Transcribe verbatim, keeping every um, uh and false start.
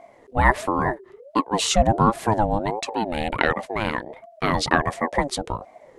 Wherefore, it was suitable for the woman to be made out of man, as out of her principle.